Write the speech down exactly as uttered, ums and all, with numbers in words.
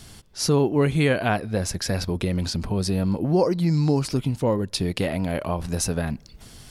So we're here at the Successful Gaming Symposium. What are you most looking forward to getting out of this event?